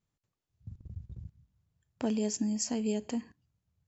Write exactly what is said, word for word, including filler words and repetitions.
полезные советы